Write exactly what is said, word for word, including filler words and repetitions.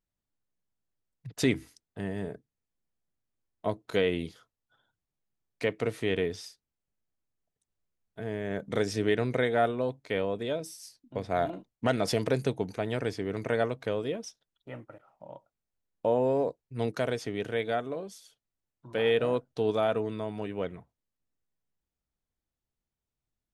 Sí. Eh, ok. ¿Qué prefieres? Eh, ¿recibir un regalo que odias? O sea, Ujú. bueno, siempre en tu cumpleaños recibir un regalo que odias. Siempre. Oh, O nunca recibir regalos, pero vale. tú dar uno muy bueno.